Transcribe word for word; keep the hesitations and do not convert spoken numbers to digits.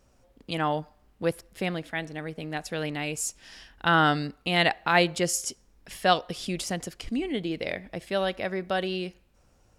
you know, with family, friends and everything. That's really nice. Um, and I just felt a huge sense of community there. I feel like everybody